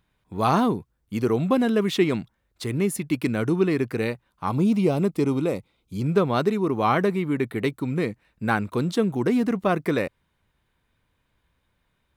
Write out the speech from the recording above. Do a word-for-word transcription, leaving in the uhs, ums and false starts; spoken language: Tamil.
வாவ்! இது ரொம்ப நல்ல விஷயம். சென்னை சிட்டிக்கு நடுவுல இருக்குற அமைதியான தெருவுல இந்த மாதிரி ஒரு வாடகை வீடு கிடைக்கும்னு நான் கொஞ்சங்கூட எதிர்பார்க்கல.